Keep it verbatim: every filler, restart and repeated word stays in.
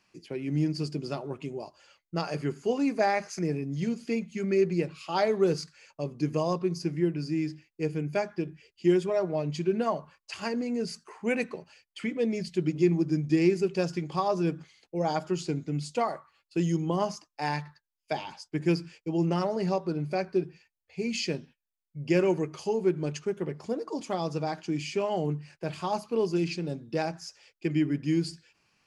right? Your immune system is not working well. Now, if you're fully vaccinated and you think you may be at high risk of developing severe disease if infected, here's what I want you to know. Timing is critical. Treatment needs to begin within days of testing positive or after symptoms start. So you must act fast because it will not only help an infected patient get over COVID much quicker, but clinical trials have actually shown that hospitalization and deaths can be reduced